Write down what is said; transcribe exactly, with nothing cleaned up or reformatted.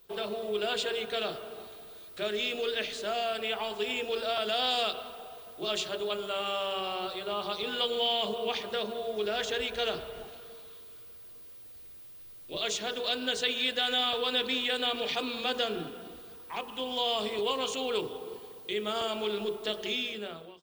وحده لا شريك له كريم الإحسان عظيم الآلاء، وأشهد أن لا إله إلا الله وحده لا شريك له، وأشهد أن سيدنا ونبينا محمدًا عبد الله ورسوله إمام المتقين.